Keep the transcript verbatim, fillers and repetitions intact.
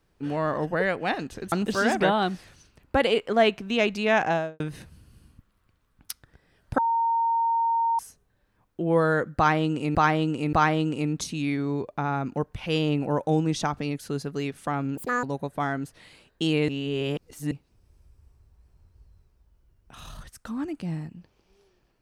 more or where it went. It's gone forever. She's gone. But it, like the idea of or buying in buying in buying into um, or paying or only shopping exclusively from small local farms is oh, it's gone again.